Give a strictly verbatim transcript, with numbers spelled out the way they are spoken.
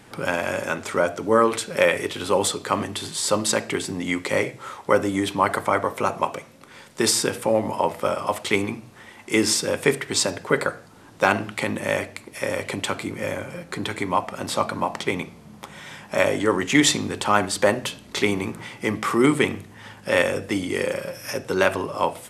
uh, and throughout the world. Uh, it has also come into some sectors in the U K where they use microfiber flat mopping. This uh, form of, uh, of cleaning is uh, fifty percent quicker than can, uh, uh, Kentucky, uh, Kentucky mop and socket mop cleaning. Uh, you're reducing the time spent cleaning, improving uh, the, uh, the level of